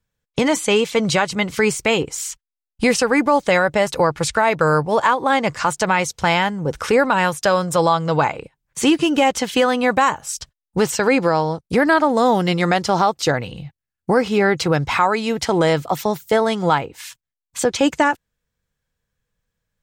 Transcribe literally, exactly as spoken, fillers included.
in a safe and judgment-free space. Your Cerebral therapist or prescriber will outline a customized plan with clear milestones along the way, so you can get to feeling your best. With Cerebral, you're not alone in your mental health journey. We're here to empower you to live a fulfilling life. So take that